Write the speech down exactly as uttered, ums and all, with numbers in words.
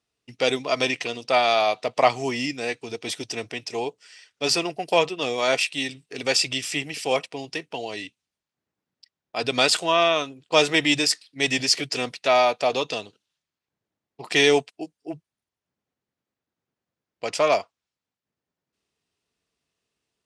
Império Americano tá, tá para ruir, né, depois que o Trump entrou. Mas eu não concordo, não. Eu acho que ele, ele vai seguir firme e forte por um tempão aí. Ainda mais com, a, com as medidas, medidas que o Trump tá, tá adotando. Porque o, o, o- Pode falar.